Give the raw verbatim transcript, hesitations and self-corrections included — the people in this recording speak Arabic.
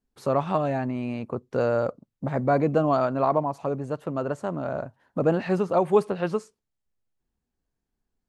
بصراحة يعني كنت آه، بحبها جدا ونلعبها مع اصحابي بالذات في المدرسة، ما ما بين الحصص او في وسط الحصص.